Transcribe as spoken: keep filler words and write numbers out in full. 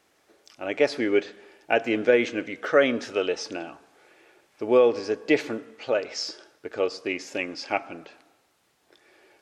And I guess we would add the invasion of Ukraine to the list now. The world is a different place because these things happened.